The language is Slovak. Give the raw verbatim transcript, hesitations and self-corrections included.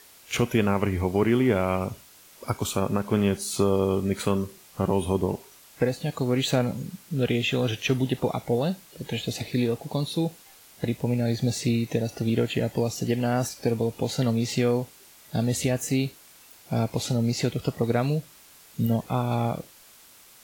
čo tie návrhy hovorili a ako sa nakoniec Nixon rozhodol. Presne ako hovoríš, sa riešilo, že čo bude po Apole, pretože to sa chýlilo ku koncu. Pripomínali sme si teraz to výročie Apollo sedemnásť, ktoré bolo poslednou misiou na mesiaci a poslednou misiou tohto programu. No a